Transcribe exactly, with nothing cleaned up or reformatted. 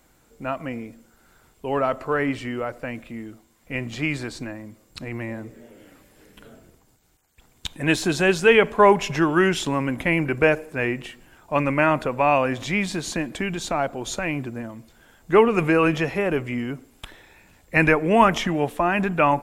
not me. Lord, I praise you. I thank you. In Jesus' name, amen. And it says, as they approached Jerusalem and came to Bethphage on the Mount of Olives, Jesus sent two disciples, saying to them, go to the village ahead of you, and at once you will find a donkey